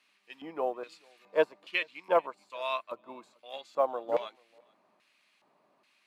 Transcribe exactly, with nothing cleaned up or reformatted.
and you know this, as a kid, you never saw a goose all summer long.